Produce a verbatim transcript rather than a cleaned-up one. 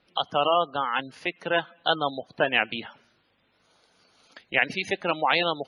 أتراجع عن فكرة أنا مقتنع بيها. يعني في فكرة معينة